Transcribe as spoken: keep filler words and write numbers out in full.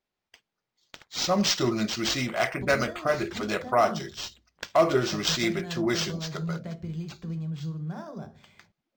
Some students receive academic credit for their projects, others receive a tuition stipend.